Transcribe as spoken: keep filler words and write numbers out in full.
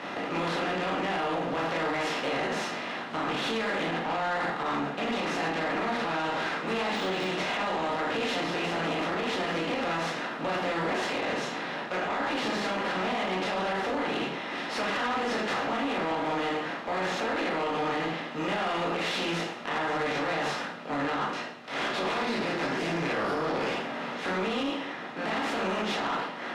Most women don't know what their risk is. Um, here in our um, imaging center in Northwell, we actually do tell all of our patients based on the information that they give us what their risk is. But our patients don't come in until they're forty. So how does a twenty-year-old woman or a thirty-year-old woman know if she's average risk or not? So how do you get them in there early? For me, that's the moonshot.